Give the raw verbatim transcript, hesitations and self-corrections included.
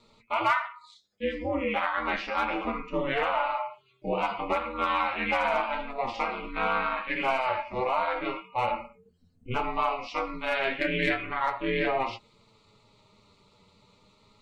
بالعكس بيقول لعنا شأنكم يا وأقبلنا إلى أن وصلنا إلى تراب الطرب. لما وصلنا قال لي ابن عطية